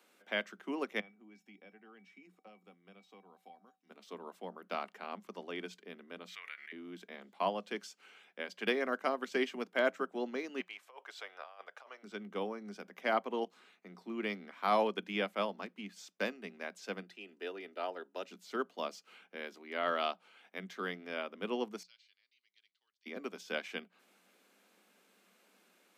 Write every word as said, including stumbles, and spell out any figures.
Patrick Houlihan, who is the editor-in-chief of the Minnesota Reformer, Minnesota Reformer dot com, for the latest in Minnesota news and politics. As today in our conversation with Patrick, we'll mainly be focusing on the comings and goings at the Capitol, including how the D F L might be spending that seventeen billion dollars budget surplus as we are uh, entering uh, the middle of the session and even getting towards the end of the session.